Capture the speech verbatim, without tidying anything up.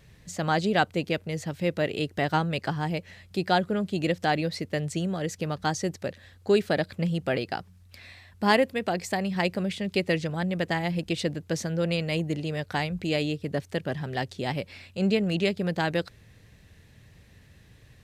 समाजी राब्ते के अपने सफ़े पर एक पैगाम में कहा है कि कारकुनों की गिरफ्तारियों से तंजीम और इसके मकासद पर कोई फ़र्क नहीं पड़ेगा। भारत में पाकिस्तानी हाई कमिश्नर के तर्जुमान ने बताया है कि शिद्दत पसंदों ने नई दिल्ली में कायम पी आई ए के दफ्तर पर हमला किया है। इंडियन मीडिया के मुताबिक